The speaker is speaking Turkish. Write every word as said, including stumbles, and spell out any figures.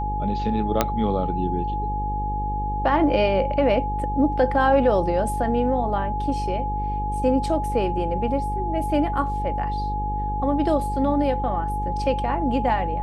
Hani seni bırakmıyorlar diye belki de. Ben e, evet mutlaka öyle oluyor. Samimi olan kişi seni çok sevdiğini bilirsin ve seni affeder. Ama bir dostuna onu yapamazsın. Çeker gider yani.